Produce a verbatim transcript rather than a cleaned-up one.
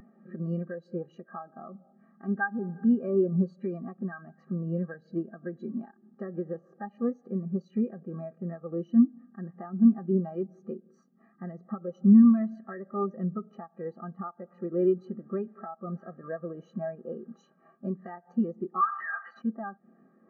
from the University of Chicago and got his B A in History and Economics from the University of Virginia. Doug is a specialist in the history of the American Revolution and the founding of the United States, and has published numerous articles and book chapters on topics related to the great problems of the Revolutionary Age. In fact, he is the author of the two thousand